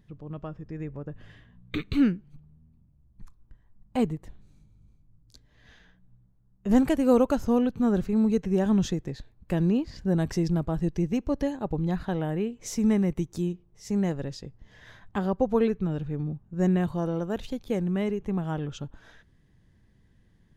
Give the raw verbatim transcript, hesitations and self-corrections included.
άνθρωπο να πάθει οτιδήποτε. Edit. Δεν κατηγορώ καθόλου την αδερφή μου για τη διάγνωσή της. Κανείς δεν αξίζει να πάθει οτιδήποτε από μια χαλαρή, συνενετική συνέβρεση. Αγαπώ πολύ την αδερφή μου. Δεν έχω άλλα αδέρφια και εν μέρει τη μεγάλωσα.